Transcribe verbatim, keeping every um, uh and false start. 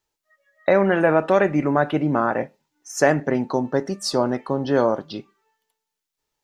È un allevatore di lumache di mare, sempre in competizione con Georgie.